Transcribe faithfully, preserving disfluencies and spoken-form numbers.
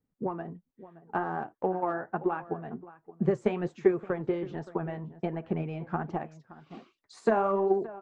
woman uh, or a Black woman. The same is true for Indigenous women in the Canadian context. So